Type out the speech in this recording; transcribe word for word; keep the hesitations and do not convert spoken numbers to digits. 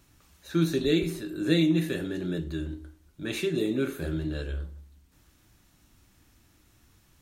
Tutlayt d ayen i fehmen medden, mačči d ayen ur fehmen ara.